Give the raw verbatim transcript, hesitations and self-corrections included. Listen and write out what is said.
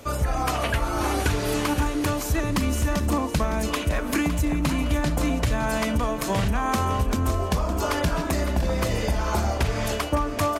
I know send me say go by. Everything you get the time, but for now.